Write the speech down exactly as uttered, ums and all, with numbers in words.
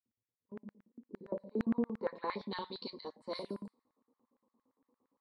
Die Verfilmung der gleichnamigen Erzählung